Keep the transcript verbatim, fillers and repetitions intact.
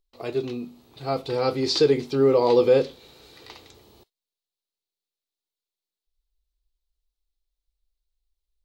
I didn't have to have you sitting through it, all of it.